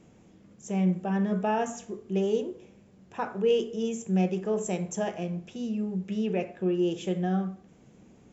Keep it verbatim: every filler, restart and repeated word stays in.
Saint Barnabas Lane Parkway East Medical Centre and P U B Recreational